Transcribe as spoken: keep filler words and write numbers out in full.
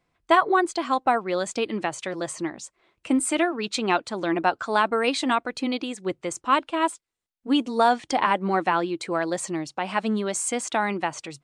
that wants to help our real estate investor listeners. Consider reaching out to learn about collaboration opportunities with this podcast. We'd love to add more value to our listeners by having you assist our investors